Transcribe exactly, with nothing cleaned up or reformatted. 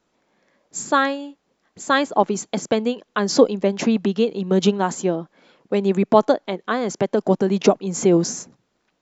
sign signs of its expanding unsold inventory began emerging last year when it reported an unexpected quarterly drop in sales